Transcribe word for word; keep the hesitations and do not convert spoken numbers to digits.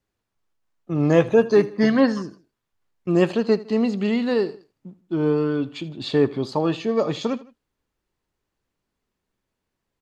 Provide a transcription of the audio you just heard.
Nefret ettiğimiz nefret ettiğimiz biriyle e, şey yapıyor, savaşıyor ve aşırı